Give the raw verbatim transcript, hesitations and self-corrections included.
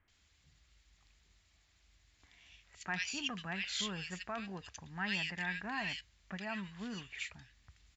спасибо большое за погодку моя дорогая прям выручка